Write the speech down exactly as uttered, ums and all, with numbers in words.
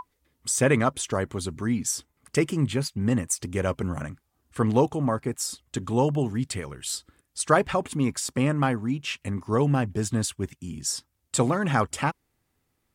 Setting up Stripe was a breeze, taking just minutes to get up and running. From local markets to global retailers, Stripe helped me expand my reach and grow my business with ease. To learn how Tap